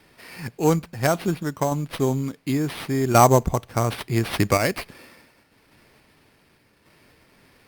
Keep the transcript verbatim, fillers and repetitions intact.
Und herzlich willkommen zum E S C Laber Podcast E S C Byte.